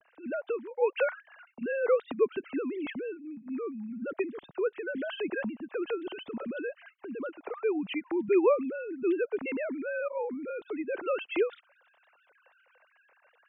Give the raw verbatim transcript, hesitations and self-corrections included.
lata w oczach Rosji, bo przed chwilą mieliśmy no, napiętą sytuację na naszej granicy, cały czas zresztą, ale ten temat trochę ucichł. Było, były zapewnienia o solidarności, o